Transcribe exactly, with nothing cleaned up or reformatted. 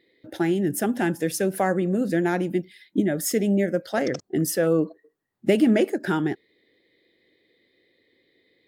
playing. And sometimes they're so far removed, they're not even, you know, sitting near the player. And so they can make a comment.